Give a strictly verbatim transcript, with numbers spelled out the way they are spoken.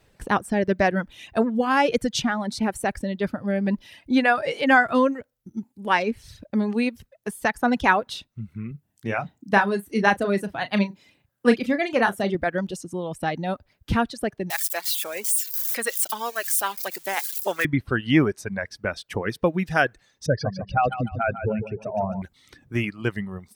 outside of their bedroom, and why it's a challenge to have sex in a different room. And, you know, in our own life, I mean, we've sex on the couch. Mm-hmm. Yeah. That was, that's always a fun, I mean, like if you're going to get outside your bedroom, just as a little side note, couch is like the next best choice because it's all like soft like a bed. Well, maybe for you, it's the next best choice, but we've had sex on the couch. We've had blankets on the living room